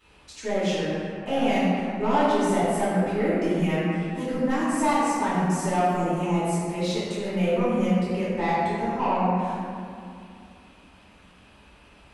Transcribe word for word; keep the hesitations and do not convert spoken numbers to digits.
treasure, and Roger said some appeared to him, he could not satisfy himself that he had sufficient to enable him to get back to the hall